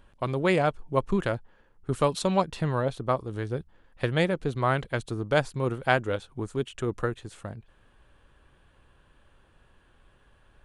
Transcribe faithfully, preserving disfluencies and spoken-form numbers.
On the way up, Wapoota, who felt somewhat timorous about the visit, had made up his mind as to the best mode of address with which to approach his friend.